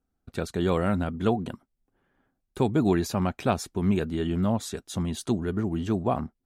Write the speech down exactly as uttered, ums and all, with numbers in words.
att jag ska göra den här bloggen. Tobbe går i samma klass på mediegymnasiet som min storebror Johan